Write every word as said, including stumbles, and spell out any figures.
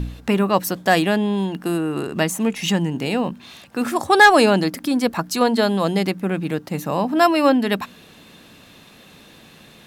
배려가 없었다 이런 그 말씀을 주셨는데요. 그 호남 의원들 특히 이제 박지원 전 원내대표를 비롯해서 호남 의원들의